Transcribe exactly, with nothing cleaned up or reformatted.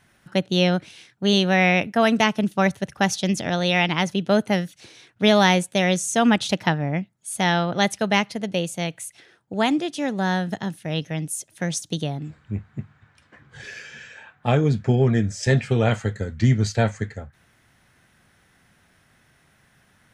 with you. We were going back and forth with questions earlier, and as we both have realized, there is so much to cover. So let's go back to the basics. When did your love of fragrance first begin? I was born in Central Africa, deepest Africa.